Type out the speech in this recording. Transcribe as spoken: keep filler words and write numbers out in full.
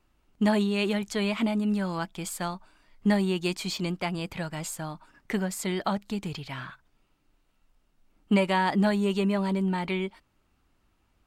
너희의 열조의 하나님 여호와께서 너희에게 주시는 땅에 들어가서 그것을 얻게 되리라. 내가 너희에게 명하는 말을